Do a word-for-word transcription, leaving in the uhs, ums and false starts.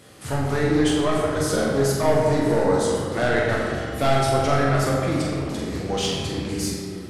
From the English to Africa service of the Voice of America, thanks for joining us on Peter in Washington, D C